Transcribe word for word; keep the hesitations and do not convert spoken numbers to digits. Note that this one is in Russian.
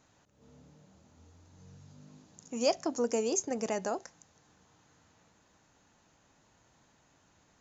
верка благовесть на городок